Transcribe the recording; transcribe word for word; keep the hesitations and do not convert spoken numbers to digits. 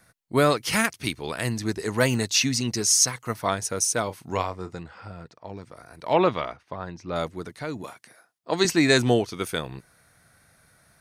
Well, Cat People ends with Irena choosing to sacrifice herself rather than hurt Oliver, and Oliver finds love with a co-worker. Obviously, there's more to the film.